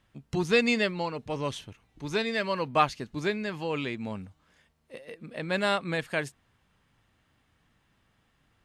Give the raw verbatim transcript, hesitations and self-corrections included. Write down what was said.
που δεν είναι μόνο ποδόσφαιρο, που δεν είναι μόνο μπάσκετ, που δεν είναι βόλεϊ μόνο. Ε, εμένα με ευχαριστεί